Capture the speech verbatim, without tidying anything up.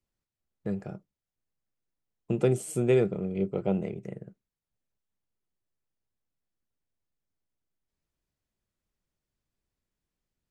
なんか、本当に進んでるのかもよくわかんないみたいな。